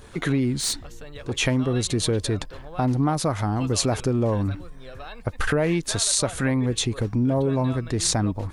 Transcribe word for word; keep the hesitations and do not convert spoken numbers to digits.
degrees, the chamber was deserted, and Mazarin was left alone, a prey to suffering which he could no longer dissemble.